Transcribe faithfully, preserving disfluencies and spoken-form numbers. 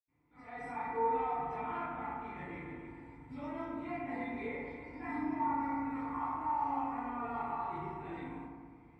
ऐसा टोला और जमात बढ़ती रहेगी। जो लोग ये कहेंगे